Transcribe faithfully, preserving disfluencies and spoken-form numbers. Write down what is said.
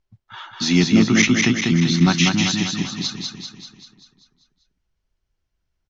Zjednodušíte tím značně situaci.